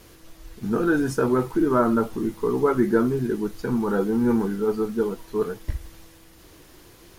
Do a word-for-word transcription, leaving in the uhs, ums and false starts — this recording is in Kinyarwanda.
Intore zisabwa kwibanda ku bikorwa bigamije gukemura bimwe mu bibazo by'abaturage.